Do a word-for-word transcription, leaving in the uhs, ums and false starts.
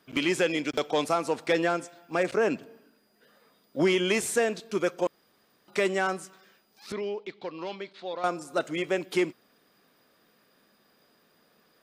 be listening to the concerns of Kenyans. My friend, we listened to the concerns of Kenyans through economic forums that we even came